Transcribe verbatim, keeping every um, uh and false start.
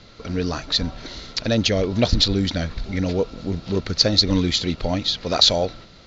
and relax and, and enjoy it. We've nothing to lose now. You know, we're, we're potentially going to lose three points, but that's all.